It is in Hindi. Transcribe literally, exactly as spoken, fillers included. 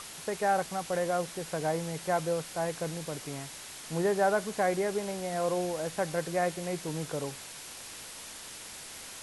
उसे क्या रखना पड़ेगा, उसके सगाई में क्या व्यवस्थाएं करनी पड़ती हैं। मुझे ज़्यादा कुछ आइडिया भी नहीं है और वो ऐसा डट गया है कि नहीं तुम ही करो।